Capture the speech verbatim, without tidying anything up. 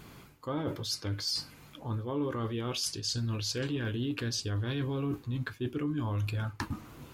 Kaebusteks on valuraviarsti sõnul selja-, liiges- ja käevalud ning fibromüalgia.